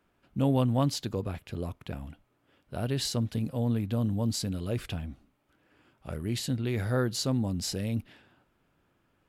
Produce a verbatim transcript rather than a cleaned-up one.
No one wants to go back to lockdown. That is something only done once in a lifetime. I recently heard someone saying